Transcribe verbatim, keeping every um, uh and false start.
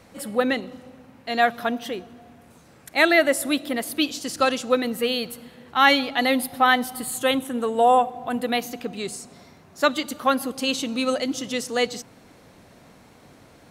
Women in our country. Earlier this week, in a speech to Scottish Women's Aid, I announced plans to strengthen the law on domestic abuse. Subject to consultation, we will introduce legislation